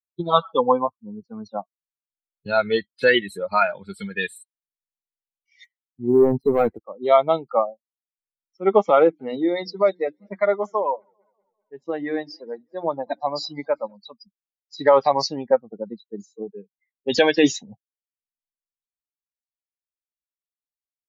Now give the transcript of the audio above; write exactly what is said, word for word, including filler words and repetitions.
いいなって思いますね、めちゃめちゃ。いや、めっちゃいいですよ。はい、おすすめです。遊園地バイトか。いや、なんか、それこそあれですね、遊園地バイトやってたからこそ、別の遊園地とか行ってもなんか楽しみ方もちょっと違う楽しみ方とかできたりしそうで、めちゃめちゃいいっすね。